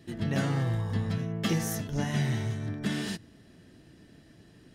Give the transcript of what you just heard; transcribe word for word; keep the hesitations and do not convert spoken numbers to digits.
No, it's a plan.